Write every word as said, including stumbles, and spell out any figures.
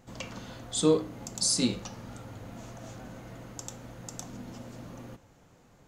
So see,